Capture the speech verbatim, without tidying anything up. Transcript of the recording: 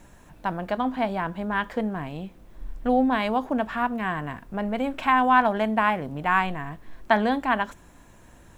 แต่มันก็ต้องพยายามให้มากขึ้นไหมรู้ไหมว่าคุณภาพงานอ่ะมันไม่ได้แค่ว่าเราเล่นได้หรือไม่ได้นะแต่เรื่องการรัก